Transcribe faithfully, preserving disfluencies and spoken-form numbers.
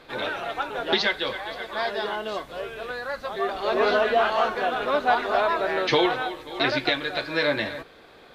पीछे हट जाओ, छोड़, ऐसी कैमरे तकते रहने हैं।